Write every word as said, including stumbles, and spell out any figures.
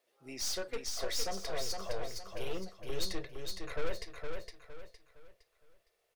These circuits are sometimes called gain-boosted current.